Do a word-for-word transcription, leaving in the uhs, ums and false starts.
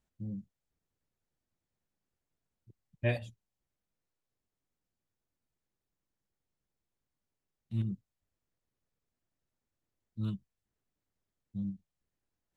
مم. ماشي. مم. مم. مم.